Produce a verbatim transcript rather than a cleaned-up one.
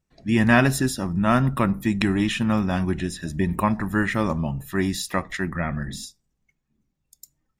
The analysis of non-configurational languages has been controversial among phrase structure grammars.